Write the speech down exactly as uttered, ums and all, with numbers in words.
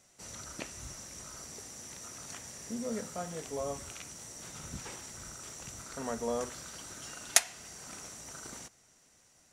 Can you go get find me a glove? One of my gloves.